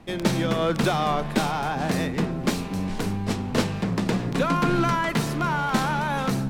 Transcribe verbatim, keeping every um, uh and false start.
In your dark eyes, dawnlight smile